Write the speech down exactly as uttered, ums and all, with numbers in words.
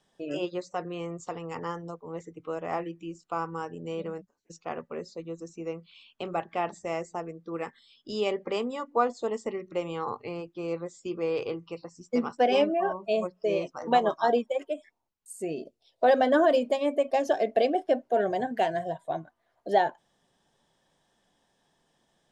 Claro. Ellos también salen ganando con ese tipo de realities, fama, dinero, entonces claro, por eso ellos deciden embarcarse a esa aventura. ¿Y el premio? ¿Cuál suele ser el premio eh, que recibe el que resiste El más premio, tiempo o el que es este, el más bueno, votado? ahorita el que, sí, por lo menos ahorita en este caso, el premio es que por lo menos ganas la fama. O sea,